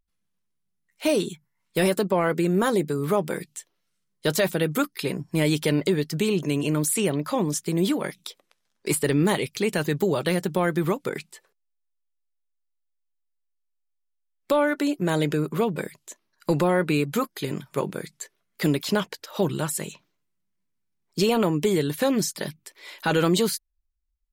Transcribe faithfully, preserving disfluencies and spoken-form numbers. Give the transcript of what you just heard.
Hej, jag heter Barbie Malibu Robert. Jag träffade Brooklyn när jag gick en utbildning inom scenkonst i New York. Visst är det märkligt att vi båda heter Barbie Robert? Barbie Malibu Robert och Barbie Brooklyn Robert kunde knappt hålla sig. Genom bilfönstret hade de just